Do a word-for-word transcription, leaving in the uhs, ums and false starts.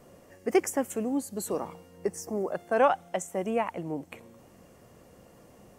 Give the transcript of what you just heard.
بتكسب فلوس بسرعة، اسمه الثراء السريع الممكن.